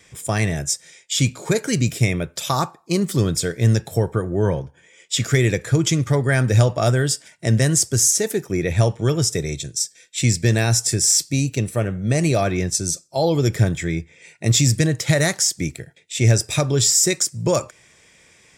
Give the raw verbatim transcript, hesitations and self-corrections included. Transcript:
finance. She quickly became a top influencer in the corporate world. She created a coaching program to help others and then specifically to help real estate agents. She's been asked to speak in front of many audiences all over the country, and she's been a TEDx speaker. She has published six books.